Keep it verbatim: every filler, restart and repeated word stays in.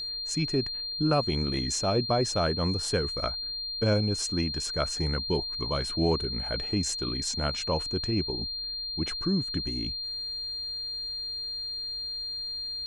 seated lovingly side by side on the sofa, earnestly discussing a book the Vice Warden had hastily snatched off the table, which proved to be